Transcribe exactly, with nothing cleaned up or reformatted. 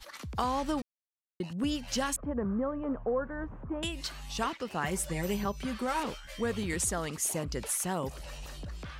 All the Did we just hit a million orders stage? Shopify's there to help you grow. Whether you're selling scented soap